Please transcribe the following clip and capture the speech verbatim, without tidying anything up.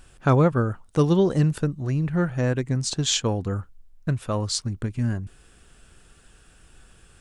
However, the little infant leaned her head against his shoulder and fell asleep again.